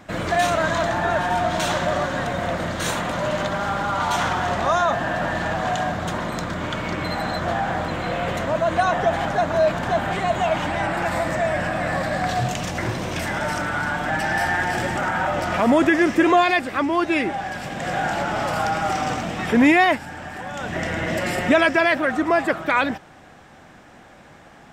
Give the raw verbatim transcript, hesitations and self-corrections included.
حمودي جبت المالج حمودي شنو هي؟ يلا دريت وعجب مالجك وتعال